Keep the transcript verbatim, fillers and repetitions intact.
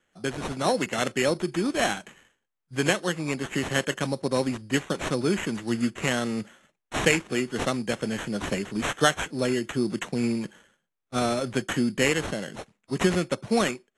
Businesses, no, we got to be able to do that. The networking industry's had to come up with all these different solutions where you can safely, there's some definition of safely, stretch layer two between uh, the two data centers, which isn't the point.